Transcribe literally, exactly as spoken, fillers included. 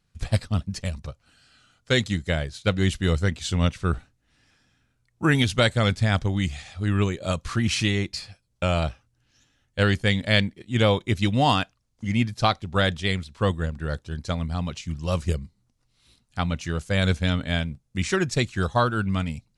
back on in Tampa. Thank you, guys. W H B O, thank you so much for bringing us back on in Tampa. We we really appreciate uh, everything. And, you know, if you want, you need to talk to Brad James, the program director, and tell him how much you love him, how much you're a fan of him, and be sure to take your hard-earned money